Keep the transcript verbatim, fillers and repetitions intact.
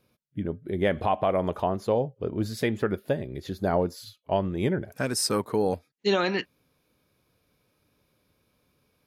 you know, again, pop out on the console. But it was the same sort of thing. It's just now it's on the internet. That is so cool. You know, and it,